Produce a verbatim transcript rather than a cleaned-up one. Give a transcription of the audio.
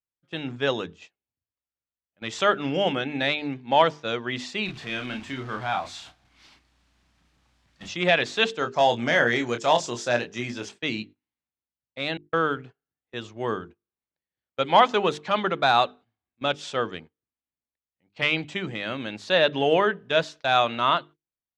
certain village, and a certain woman named Martha received him into her house. And she had a sister called Mary, which also sat at Jesus' feet and heard his word. But Martha was cumbered about much serving, and came to him and said, Lord, dost thou not